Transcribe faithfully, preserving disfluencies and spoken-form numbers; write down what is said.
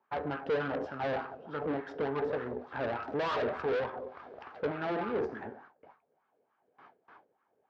At McDermott's, and I lived next door to uh, Lyle for many years now.